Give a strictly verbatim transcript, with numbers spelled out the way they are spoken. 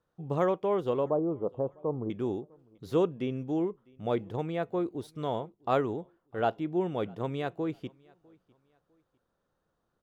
ভাৰতৰ জলবায়ু যথেষ্ট মৃদু, য'ত দিনবোৰ মধ্যমীয়াকৈ উষ্ণ আৰু ৰাতিবোৰ মধ্যমীয়াকৈ শীতল।